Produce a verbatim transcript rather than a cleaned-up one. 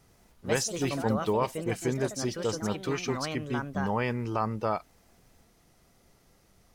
Westlich vom Dorf befindet sich das Naturschutzgebiet Neuenlander